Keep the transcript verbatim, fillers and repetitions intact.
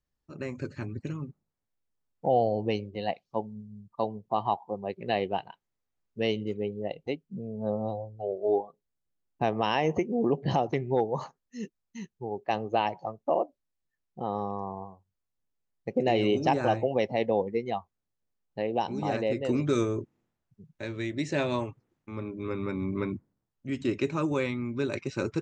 Họ đang thực hành với cái đó không? Ồ, mình thì lại không không khoa học về mấy cái này bạn ạ. Mình thì mình lại thích ừ, ngủ thoải mái, thích ngủ lúc nào thì ngủ. Ngủ càng dài càng tốt. Ờ, thế cái này Thì thì ngủ chắc là dài, cũng phải thay đổi đấy nhở. Thấy bạn ngủ nói dài thì đến cũng nên được. Tại vì biết sao không, mình mình mình mình duy trì cái thói quen với lại cái sở thích